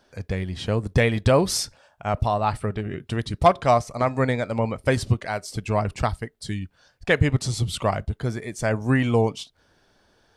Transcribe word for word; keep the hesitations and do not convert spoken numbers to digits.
a daily show, The Daily Dose, uh, part of the Afro Diritti podcast. And I'm running at the moment Facebook ads to drive traffic to, to get people to subscribe, because it's a relaunched